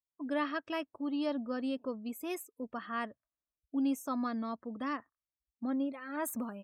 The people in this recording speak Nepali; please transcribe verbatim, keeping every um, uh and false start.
ग्राहकलाई कुरियर गरिएको विशेष उपहार उनीसम्म नपुग्दा म निराश भएँ।